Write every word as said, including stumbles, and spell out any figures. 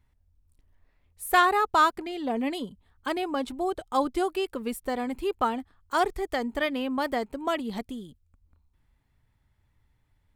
સારા પાકની લણણી અને મજબૂત ઔદ્યોગિક વિસ્તરણથી પણ અર્થતંત્રને મદદ મળી હતી.